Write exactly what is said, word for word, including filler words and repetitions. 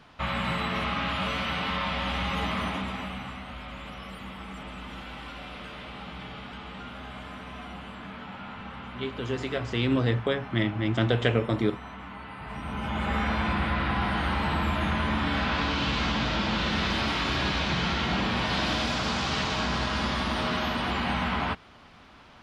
Listo, Jessica, seguimos después. Me, me encantó charlar contigo.